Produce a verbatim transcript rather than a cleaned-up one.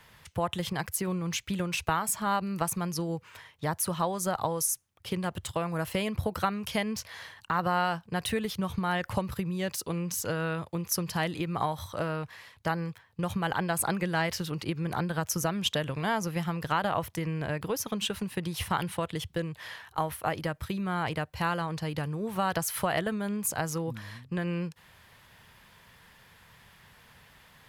sportlichen Aktionen und Spiel und Spaß haben, was man so ja zu Hause aus Kinderbetreuung oder Ferienprogrammen kennt, aber natürlich nochmal komprimiert und, äh, und zum Teil eben auch äh, dann nochmal anders angeleitet und eben in anderer Zusammenstellung. Ne? Also wir haben gerade auf den äh, größeren Schiffen, für die ich verantwortlich bin, auf Aida Prima, Aida Perla und Aida Nova, das Four Elements, also mhm. einen